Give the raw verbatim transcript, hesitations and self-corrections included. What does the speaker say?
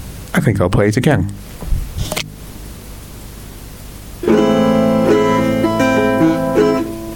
I think I'll play it again.